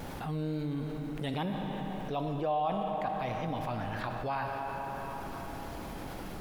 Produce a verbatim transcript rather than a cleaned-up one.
อย่างนั้นลองย้อนกลับไปให้หมอฟังหน่อยนะครับว่า